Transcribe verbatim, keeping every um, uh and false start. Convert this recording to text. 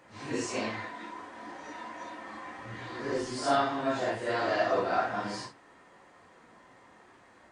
this game. Because you saw how much I failed at O G O T.